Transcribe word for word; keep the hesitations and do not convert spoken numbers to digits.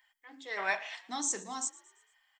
OK, ouais. Non, c'est bon à